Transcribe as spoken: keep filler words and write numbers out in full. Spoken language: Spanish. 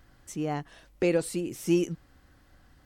Pero sí, sí.